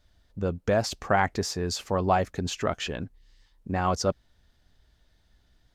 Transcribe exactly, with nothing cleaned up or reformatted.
the best practices for life construction. Now it's up